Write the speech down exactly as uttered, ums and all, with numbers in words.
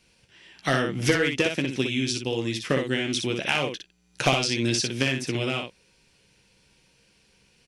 are very definitely usable in these programs without causing this event and without